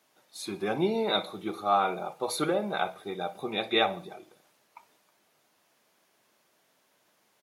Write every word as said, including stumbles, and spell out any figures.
Ce dernier introduira la porcelaine après la Première Guerre mondiale.